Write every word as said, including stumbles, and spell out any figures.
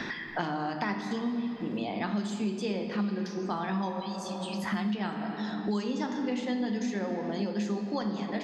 呃大厅里面，然后去借他们的厨房，然后我们一起聚餐这样的。我印象特别深的就是我们有的时候过年的时候